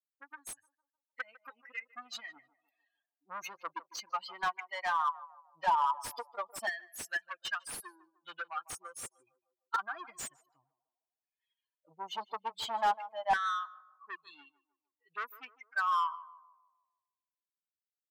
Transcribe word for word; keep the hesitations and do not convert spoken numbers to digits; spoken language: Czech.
na zase té konkrétní ženy. Může to být třeba žena, která dá sto procent svého času do domácnosti a najde se v tom. Může to být žena, která chodí do fitka,